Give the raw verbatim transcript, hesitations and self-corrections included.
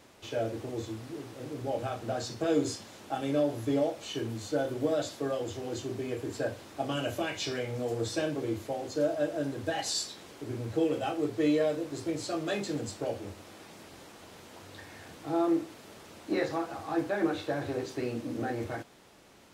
share the cause of what happened. I suppose, I mean, of the options, uh, the worst for Rolls-Royce would be if it's a, a manufacturing or assembly fault, uh, and the best, if we can call it that, would be uh, that there's been some maintenance problem. Um, yes, I, I very much doubt if it's the manufacturing.